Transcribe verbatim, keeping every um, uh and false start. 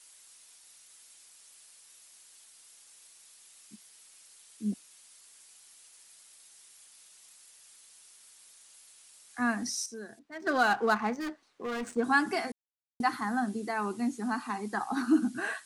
嗯。嗯，是，但是我我还是我喜欢更的寒冷地带，我更喜欢海岛。